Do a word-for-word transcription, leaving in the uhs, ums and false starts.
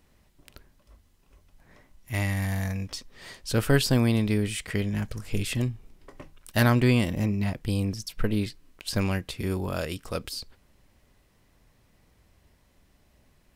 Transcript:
And so first thing we need to do is just create an application, and I'm doing it in NetBeans. It's pretty similar to uh, Eclipse.